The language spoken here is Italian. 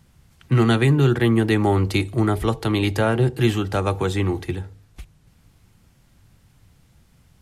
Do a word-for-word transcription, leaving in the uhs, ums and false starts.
Non avendo il Regno dei Monti una flotta militare risultava quasi inutile.